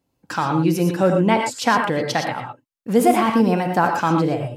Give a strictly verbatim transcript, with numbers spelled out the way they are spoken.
com using code NEXTCHAPTER at checkout. Visit happy mammoth dot com today.